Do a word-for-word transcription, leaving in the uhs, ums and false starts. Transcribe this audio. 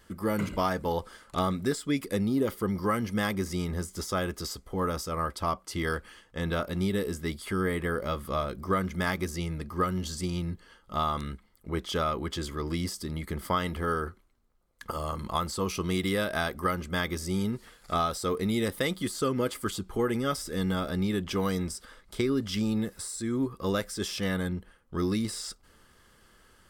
Grunge Bible. Um, this week, Anita from Grunge Magazine has decided to support us on our top tier, and uh, Anita is the curator of uh, Grunge Magazine, the Grunge Zine, um, which uh, which is released, and you can find her um, on social media at Grunge Magazine. Uh, so, Anita, thank you so much for supporting us, and uh, Anita joins Kayla Jean, Sue, Alexis Shannon, Release,